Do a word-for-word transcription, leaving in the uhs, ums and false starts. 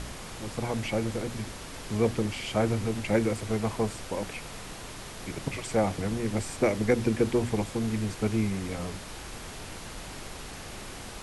بصراحة مش عايز اتقل. بالظبط، مش عايز مش عايز اسافر ده خالص في قطر اتناشر ساعة، فاهمني؟ بس لا، بجد بجد الأقصر وأسوان دي بالنسبة لي